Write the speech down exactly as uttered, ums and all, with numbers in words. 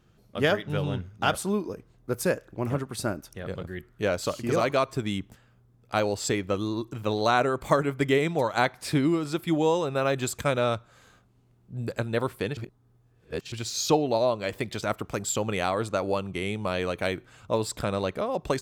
a yep. great villain. Mm-hmm. Yep. Absolutely. That's it. one hundred percent. Yeah, yeah. agreed. Yeah, so because yep. I got to the, I will say the the latter part of the game, or Act Two, as if you will, and then I just kind of, I never finished it. It was just so long. I think just after playing so many hours of that one game, I like I, I was kind of like, oh, I'll play